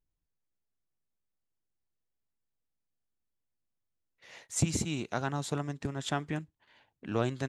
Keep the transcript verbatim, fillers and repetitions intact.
Sí, sí, ha ganado solamente una Champions, lo ha intentado